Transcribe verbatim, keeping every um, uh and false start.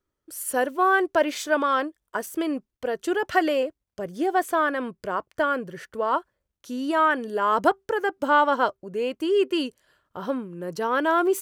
सर्वान् परिश्रमान् अस्मिन् प्रचुरफले पर्यवसानं प्राप्तान् दृष्ट्वा कियान् लाभप्रदभावः उदेति इति अहं न जानामि स्म।